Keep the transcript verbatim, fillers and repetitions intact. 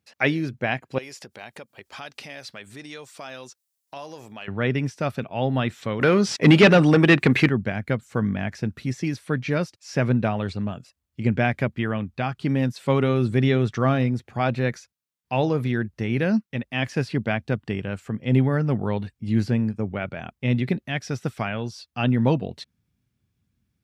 I use Backblaze to back up my podcasts, my video files, all of my writing stuff, and all my photos. And you get unlimited computer backup from Macs and P Cs for just seven dollars a month. You can back up your own documents, photos, videos, drawings, projects, all of your data, and access your backed up data from anywhere in the world using the web app. And you can access the files on your mobile too.